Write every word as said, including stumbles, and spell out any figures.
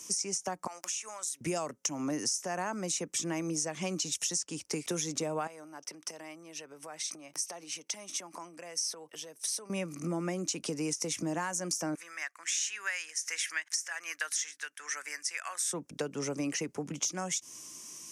jest taką siłą zbiorczą. My staramy się przynajmniej zachęcić wszystkich tych, którzy działają na tym terenie, żeby właśnie stali się częścią kongresu, że w sumie w momencie, kiedy jesteśmy razem, stanowimy jakąś siłę, jesteśmy w stanie dotrzeć do dużo więcej osób, do dużo większej publiczności.